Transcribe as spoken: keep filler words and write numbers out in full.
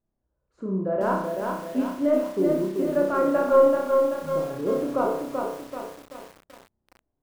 सुंदरा इतलें सोबूत चित्र काडलां गो, बरें तुका.